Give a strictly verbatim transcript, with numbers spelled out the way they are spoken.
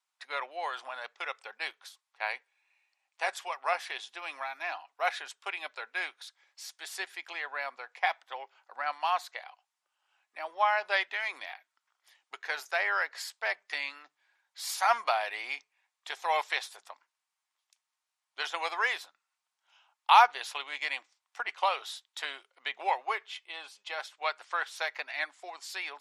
to go to war is when they put up their nukes, okay? That's what Russia is doing right now. Russia is putting up their nukes specifically around their capital, around Moscow. Now, why are they doing that? Because they are expecting somebody to throw a fist at them. There's no other reason. Obviously, we're getting pretty close to a big war, which is just what the first, second, and fourth SEALs